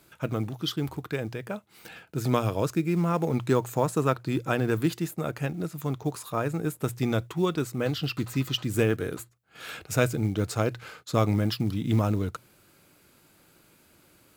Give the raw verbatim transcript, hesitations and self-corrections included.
hat man ein Buch geschrieben, Cook der Entdecker, das ich mal herausgegeben habe. Und Georg Forster sagt, die, eine der wichtigsten Erkenntnisse von Cooks Reisen ist, dass die Natur des Menschen spezifisch dieselbe ist. Das heißt, in der Zeit sagen Menschen wie Immanuel